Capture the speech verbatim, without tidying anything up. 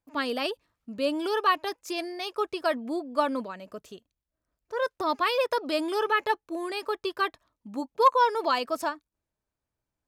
तपाईँलाई बेङ्गलोरबाट चेन्नईको ticket book गर्नु भनेको थिएँ तर तपाईँले त बेङ्गलोरबाट पुणेको टिकट बुक पो गर्नुभएको छ।